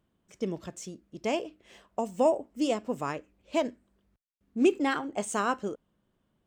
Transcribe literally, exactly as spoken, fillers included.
demokrati i dag, og hvor vi er på vej hen. Mit navn er Sara Pedersen.